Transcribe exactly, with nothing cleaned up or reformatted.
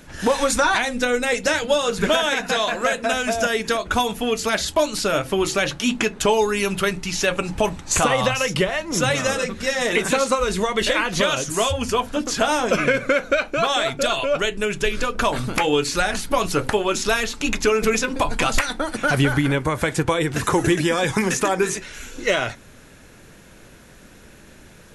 What was that? And donate. That was my dot rednoseday dot com forward slash sponsor forward slash Geekatorium twenty-seven podcast. Say that again. Say no. that again. It, it sounds just, like those rubbish it adverts. It just rolls off the tongue. my dot rednoseday dot com forward slash sponsor forward slash Geekatorium twenty-seven podcast. Have you been affected by core P P I on the standards? Yeah.